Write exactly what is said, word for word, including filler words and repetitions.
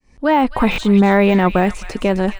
Where? questioned Mary and Alberta together.